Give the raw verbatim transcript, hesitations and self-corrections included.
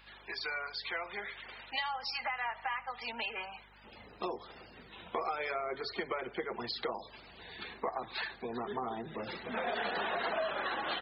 Is, uh, is Carol here? No, she's at a faculty meeting. Oh. Well, I uh, just came by to pick up my skull. Well, uh, well not mine, but...